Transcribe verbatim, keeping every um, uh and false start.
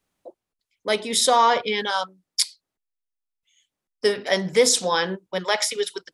like you saw in um the and this one when Lexi was with the